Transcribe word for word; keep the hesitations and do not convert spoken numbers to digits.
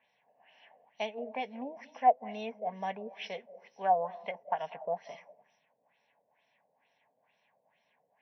And if that means cracked knees and muddy shirts, well, that's part of the process.